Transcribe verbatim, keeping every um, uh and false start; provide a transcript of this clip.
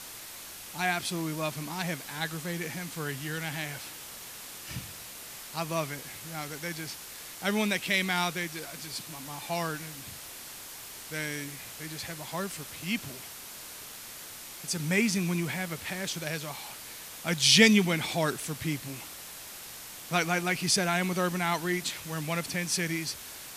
I absolutely love him. I have aggravated him for a year and a half. I love it. You know, they just, everyone that came out, they just, just my, my heart, they, they just have a heart for people. It's amazing when you have a pastor that has a, a genuine heart for people. Like, like, like he said, I am with Urban Outreach. We're in one of ten cities.